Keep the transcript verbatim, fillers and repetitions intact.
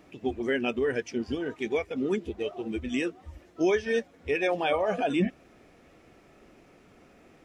com o governador Ratinho Júnior, que gosta muito de automobilismo. Hoje ele é o maior rally